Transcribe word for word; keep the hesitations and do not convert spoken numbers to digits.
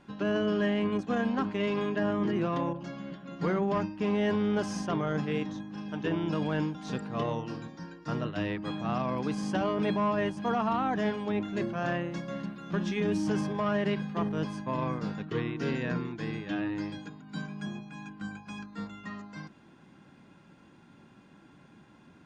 Billings, we're knocking down the old. We're working in the summer heat and in the winter cold. And the labour power we sell, me boys, for a hard-earned weekly pay produces mighty profits for the greedy M B A.